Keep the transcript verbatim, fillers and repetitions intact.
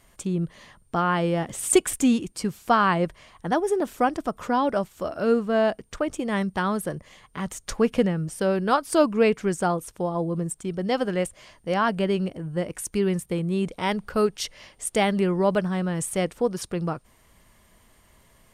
team by uh, sixty to five, and that was in the front of a crowd of uh, over twenty-nine thousand at Twickenham. So not so great results for our women's team, but nevertheless they are getting the experience they need, and coach Stanley Robbenheimer has said for the Springbok